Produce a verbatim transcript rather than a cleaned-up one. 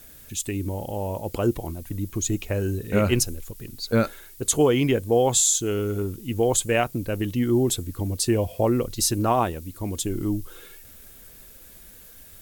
systemer og, og bredbånd, at vi lige pludselig ikke havde ja. internetforbindelse. Ja. Jeg tror egentlig, at vores, øh, i vores verden, der vil de øvelser, vi kommer til at holde, og de scenarier, vi kommer til at øve,